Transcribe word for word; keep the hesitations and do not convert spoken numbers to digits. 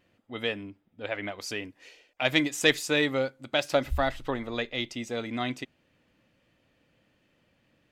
within the heavy metal scene. I think it's safe to say that the best time for thrash was probably in the late eighties, early nineties.